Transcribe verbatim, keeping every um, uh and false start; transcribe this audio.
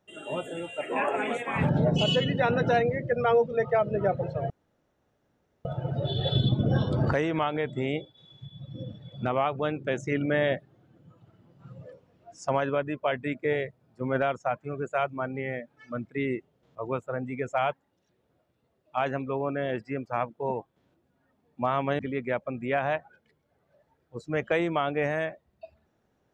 बहुत सहयोग करते हैं। अध्यक्ष जी जानना चाहेंगे किन मांगों को लेकर आपने ज्ञापन सौंपा? कई मांगे थी। नवाबगंज तहसील में समाजवादी पार्टी के जिम्मेदार साथियों के साथ माननीय मंत्री भगवत सरन जी के साथ आज हम लोगों ने एसडीएम साहब को महामहिम के लिए ज्ञापन दिया है। उसमें कई मांगे हैं